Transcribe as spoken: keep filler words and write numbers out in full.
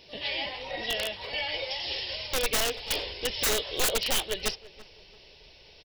Yeah. Here we go. This little chap that just